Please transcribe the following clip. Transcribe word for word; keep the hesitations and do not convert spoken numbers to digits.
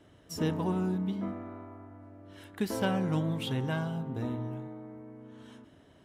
Ces brebis que s'allongeait la belle